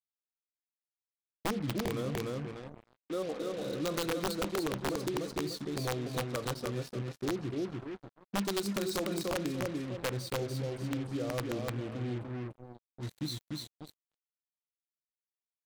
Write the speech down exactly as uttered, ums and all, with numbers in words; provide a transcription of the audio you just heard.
Não, não, não, não, na verdade isso não é problema, mas que isso como uma atravessa todo, muitas vezes parece algo alheio, parece algo viável, difícil, difícil.